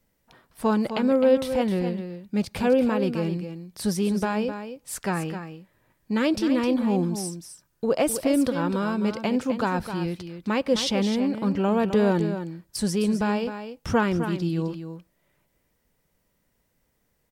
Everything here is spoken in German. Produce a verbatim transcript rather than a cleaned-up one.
von, von Emerald, Emerald Fennell mit Carey Mulligan, Mulligan, zu sehen bei, bei Sky. Sky. neunundneunzig Homes, U S-Filmdrama mit Andrew Garfield, Garfield Michael Shannon, Shannon und Laura Dern, Dern, zu sehen bei Prime Video.